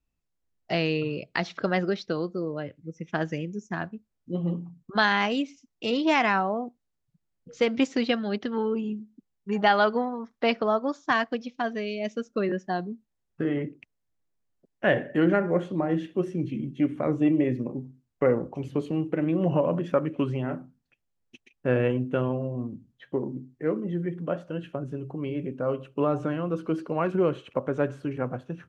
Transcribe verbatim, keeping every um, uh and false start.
É, acho que fica mais gostoso é, você fazendo, sabe? Uhum. Mas, em geral, sempre suja muito e me dá logo, um- perco logo o saco de fazer essas coisas, sabe? Sei. É, eu já gosto mais, tipo assim, de, de fazer mesmo. É, como se fosse, um, pra mim, um hobby, sabe, cozinhar. É, então, tipo, eu me divirto bastante fazendo comida e tal. E, tipo, lasanha é uma das coisas que eu mais gosto. Tipo, apesar de sujar bastante